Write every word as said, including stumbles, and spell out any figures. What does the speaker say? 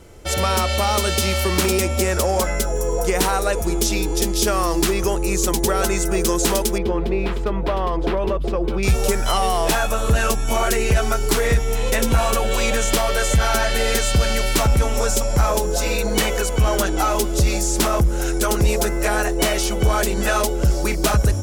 It's my apology for me again, or get high like we Cheech and Chong. We gon' eat some brownies, we gon' smoke, we gon' need some bongs. Roll up so we can all have a little party at my crib, and all the weed is low, that's how it is when you fucking with some O G niggas blowing O G smoke. Don't even gotta ask, you already know. We bout to